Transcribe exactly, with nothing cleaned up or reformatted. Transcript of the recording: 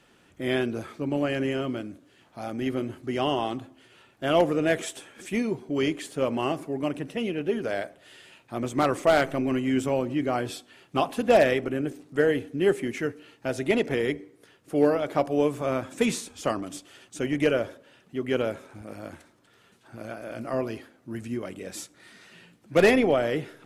and the millennium and um, even beyond. And over the next few weeks to a month, we're going to continue to do that. Um, as a matter of fact, I'm going to use all of you guys, not today, but in the very near future, as a guinea pig for a couple of uh, feast sermons. So you get a, you'll get a, uh, uh, an early review, I guess. But anyway,